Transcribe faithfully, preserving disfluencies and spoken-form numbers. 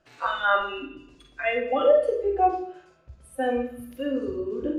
Um, I wanted to pick up some food.